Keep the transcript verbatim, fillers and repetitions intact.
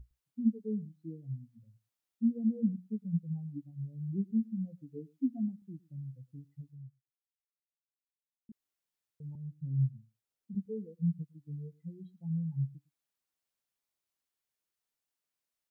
천재를 유지해야 합니다. 일년에 육주 정도만 일하면 요즘 생활비를 충당할 수 있다는 것을 적용합니다. 겨울날, 그리고 여름 대부분의 자유시간을 만끽합니다.